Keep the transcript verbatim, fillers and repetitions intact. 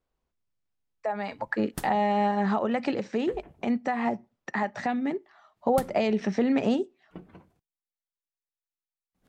تمام اوكي، أه هقول لك الإفيه. انت هت... هتخمن هو اتقال في فيلم ايه.